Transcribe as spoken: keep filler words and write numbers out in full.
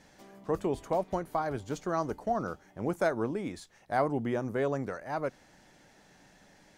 Pro Tools twelve point five is just around the corner, and with that release, Avid will be unveiling their Avid